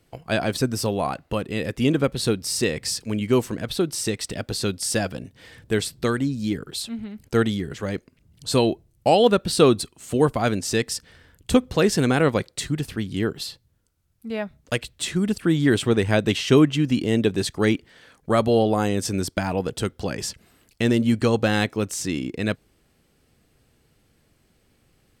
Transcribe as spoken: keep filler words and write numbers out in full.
I, I've said this a lot, but at the end of episode six, when you go from episode six to episode seven, there's thirty years. Mm-hmm. thirty years, right? So all of episodes four, five, and six took place in a matter of like two to three years. Yeah. Like two to three years where they had, they showed you the end of this great Rebel alliance and this battle that took place. And then you go back, let's see, in a